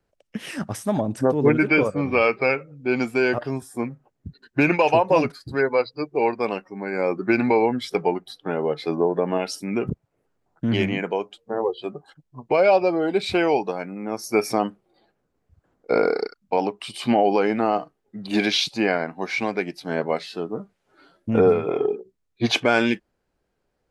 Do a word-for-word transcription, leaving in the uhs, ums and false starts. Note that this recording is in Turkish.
Aslında mantıklı olabilir bu Napoli'desin arada. zaten. Denize A- yakınsın. Benim babam Çok balık mantıklı. tutmaya başladı da oradan aklıma geldi. Benim babam işte balık tutmaya başladı. O da Mersin'de. Hı Yeni hı. yeni balık tutmaya başladı. Bayağı da böyle şey oldu hani nasıl desem e, balık tutma olayına girişti yani. Hoşuna da gitmeye başladı. Hı E, hı. hiç benlik